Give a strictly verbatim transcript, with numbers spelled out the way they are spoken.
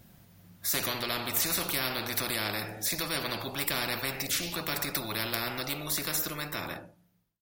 Secondo l'ambizioso piano editoriale si dovevano pubblicare venticinque partiture all'anno di musica strumentale.